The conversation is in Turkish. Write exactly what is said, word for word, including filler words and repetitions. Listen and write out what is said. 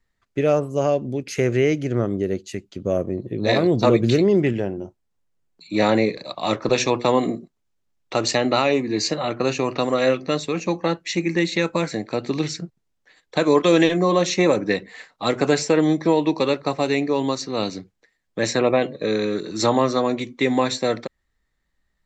Biraz daha bu çevreye girmem gerekecek gibi abi. Var Evet, mı? tabii Bulabilir ki. miyim birilerini? Yani arkadaş ortamın, tabii sen daha iyi bilirsin. Arkadaş ortamını ayarladıktan sonra çok rahat bir şekilde şey yaparsın, katılırsın. Tabii orada önemli olan şey var bir de. Arkadaşların mümkün olduğu kadar kafa dengi olması lazım. Mesela ben e, zaman zaman gittiğim maçlarda